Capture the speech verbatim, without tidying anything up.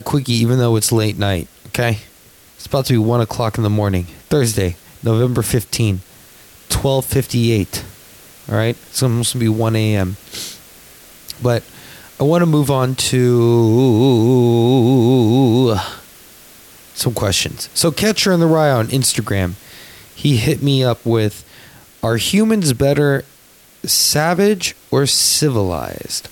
Quickie, even though it's late night, okay? It's about to be one o'clock in the morning. Thursday, November fifteenth, twelve fifty-eight. All right? It's almost going to be one a.m. But I want to move on to some questions. So Catcher in the Rye on Instagram, he hit me up with, are humans better savage or civilized?